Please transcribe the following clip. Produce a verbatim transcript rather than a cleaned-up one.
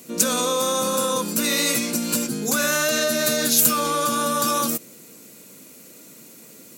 Don't be wishful.